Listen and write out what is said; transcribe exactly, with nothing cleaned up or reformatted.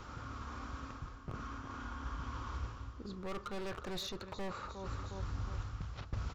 сборка электрощитков